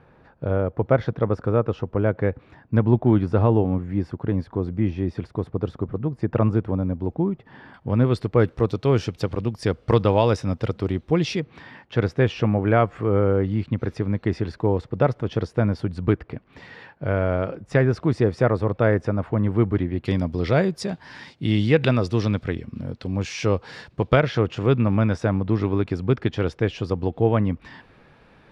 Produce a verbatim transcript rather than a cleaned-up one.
По-перше, треба сказати, що поляки не блокують загалом ввіз українського збіжжя і сільськогосподарської продукції, транзит вони не блокують. Вони виступають проти того, щоб ця продукція продавалася на території Польщі через те, що, мовляв, їхні працівники сільського господарства через те несуть збитки. Ця дискусія вся розгортається на фоні виборів, які наближаються, і є для нас дуже неприємною. Тому що, по-перше, очевидно, ми несемо дуже великі збитки через те, що заблоковані